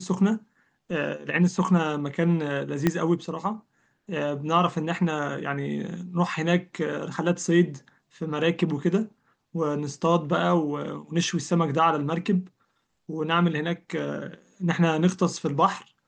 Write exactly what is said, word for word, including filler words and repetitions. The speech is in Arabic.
السخنة. آه، العين السخنة مكان آه، لذيذ قوي بصراحة. آه، بنعرف إن إحنا يعني نروح هناك آه، رحلات صيد في مراكب وكده، ونصطاد بقى و- ونشوي السمك ده على المركب، ونعمل هناك آه، إن إحنا نغطس في البحر.